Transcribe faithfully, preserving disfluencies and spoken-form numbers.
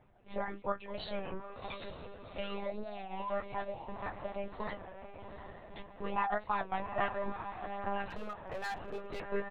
Your fortune we have our time, my seven, uh,